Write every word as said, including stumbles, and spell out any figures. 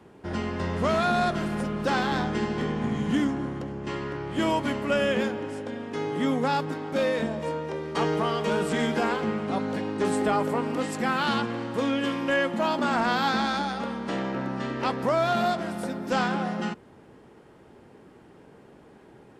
Promise to die. You, you'll be blessed. You have the best. I promise you that. I'll pick the star from the sky, put your name from high. I promise to die.